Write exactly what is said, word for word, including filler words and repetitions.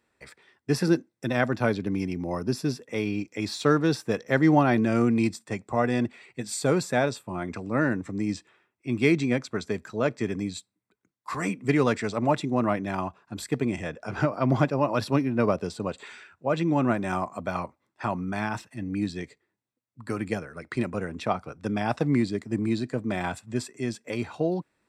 This isn't an advertiser to me anymore. This is a, a service that everyone I know needs to take part in. It's so satisfying to learn from these engaging experts they've collected in these great video lectures. I'm watching one right now. I'm skipping ahead. I'm, I'm, I, want, I just want you to know about this so much. Watching one right now about how math and music go together, like peanut butter and chocolate. The math of music, the music of math. This is a whole